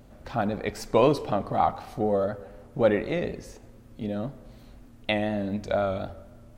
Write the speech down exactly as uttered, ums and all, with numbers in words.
kind of expose punk rock for what it is, you know? And uh,